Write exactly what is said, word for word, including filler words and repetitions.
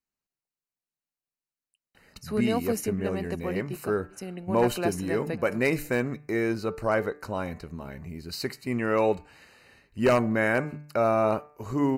Su unión fue simplemente político, sin ninguna clase de efecto. But Nathan is a private client of mine. He's a sixteen-year-old young man uh, who